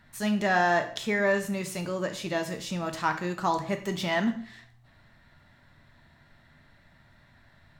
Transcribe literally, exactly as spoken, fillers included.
listening to Kira's new single that she does with Shimotaku called Hit the Gym.